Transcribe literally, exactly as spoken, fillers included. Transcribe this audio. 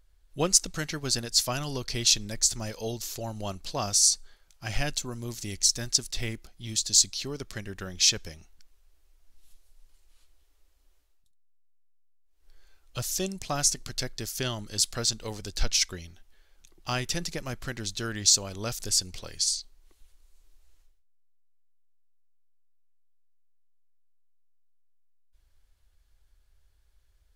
Once the printer was in its final location next to my old Form one Plus, I had to remove the extensive tape used to secure the printer during shipping. A thin plastic protective film is present over the touchscreen. I tend to get my printers dirty, so I left this in place.